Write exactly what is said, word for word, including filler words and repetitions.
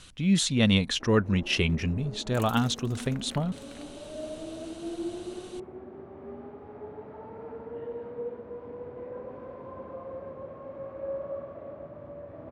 Do you see any extraordinary change in me? Stella asked with a faint smile.